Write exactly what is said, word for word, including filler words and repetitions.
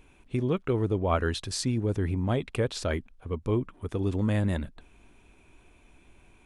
He looked over the waters to see whether he might catch sight of a boat with a little man in it.